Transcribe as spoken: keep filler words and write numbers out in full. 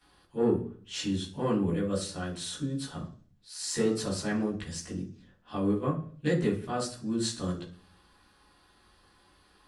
Oh, she's on whatever side suits her, said Sir Simon testily. However, let the vast will stand.